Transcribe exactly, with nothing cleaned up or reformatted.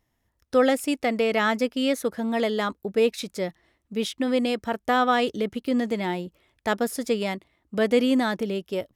തുളസി തന്റെ രാജകീയസുഖങ്ങളെല്ലാം ഉപേക്ഷിച്ച് വിഷ്ണുവിനെ ഭർത്താവായി ലഭിക്കുന്നതിനായി തപസ്സുചെയ്യാൻ ബദരീനാഥിലേക്ക്